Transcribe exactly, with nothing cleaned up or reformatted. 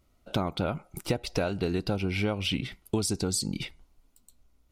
Atlanta, capitale de l'État de Géorgie, aux États-Unis.